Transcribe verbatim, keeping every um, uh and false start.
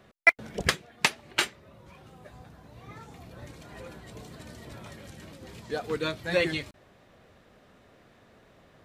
Yeah, we're done. Thank, Thank you. you.